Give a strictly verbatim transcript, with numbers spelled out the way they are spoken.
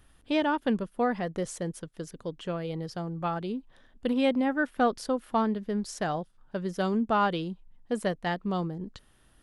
He had often before had this sense of physical joy in his own body, but he had never felt so fond of himself, of his own body, as at that moment.